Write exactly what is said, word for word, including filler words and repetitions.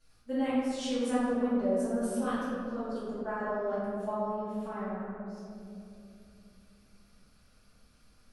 The next she was at the windows, and the slatting closed with a rattle like a volley of firearms.